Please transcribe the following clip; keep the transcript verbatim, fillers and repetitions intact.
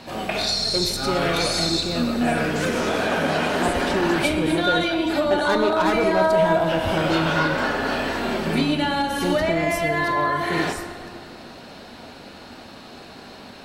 instill and give um, opportunity to another. And I mean, I would love to have other party um, influencers or things